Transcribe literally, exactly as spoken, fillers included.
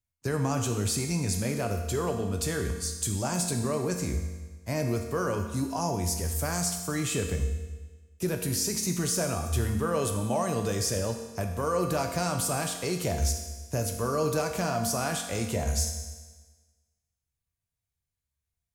Their modular seating is made out of durable materials to last and grow with you. And with Burrow, you always get fast, free shipping. Get up to sixty percent off during Burrow's Memorial Day sale at burrow.com slash ACAST. That's burrow.com slash ACAST.